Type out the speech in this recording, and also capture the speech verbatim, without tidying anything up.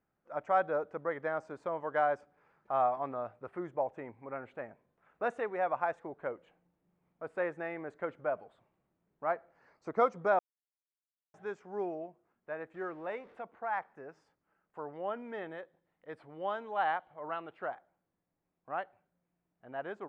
I tried to, to break it down so some of our guys uh, on the, the foosball team would understand. Let's say we have a high school coach. Let's say his name is Coach Bevels, right? So Coach Bevels has this rule that if you're late to practice for one minute, it's one lap around the track, right? And that is a